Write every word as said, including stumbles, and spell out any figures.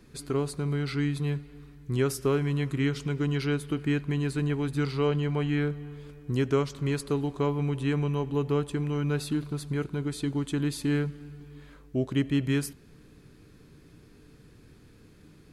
страстной моей жизни. Не оставь меня грешного, ниже отступи от меня за невоздержание мое. Не дашь место лукавому демону обладать мною насильно смертного сего телесе. Укрепи бес